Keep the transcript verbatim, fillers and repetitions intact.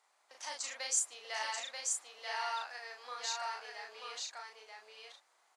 təcrübə istəyirlər, təcrübə istəyirlər, maaş qane eləmir, maaş qane eləmir.